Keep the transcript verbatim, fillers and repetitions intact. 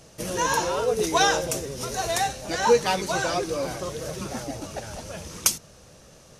Quên cái một số đó rồi.